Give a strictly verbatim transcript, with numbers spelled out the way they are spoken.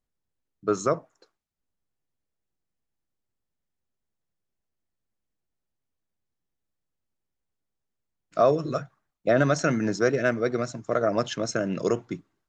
بالظبط. اه والله. يعني انا مثلا بالنسبه لي، انا لما باجي مثلا اتفرج على ماتش مثلا اوروبي